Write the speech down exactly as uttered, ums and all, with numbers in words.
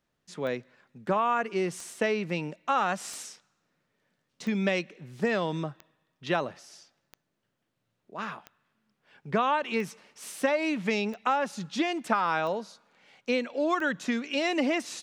this way, God is saving us to make them jealous. Wow. God is saving us Gentiles in order to, in His